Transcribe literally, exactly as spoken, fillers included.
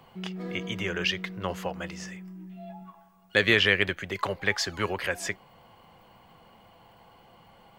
et idéologique non formalisé. La vie est gérée depuis des complexes bureaucratiques